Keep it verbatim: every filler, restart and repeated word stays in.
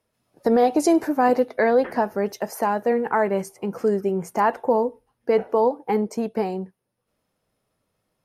The magazine provided early coverage of Southern artists including Stat Quo, Pitbull, and T-Pain.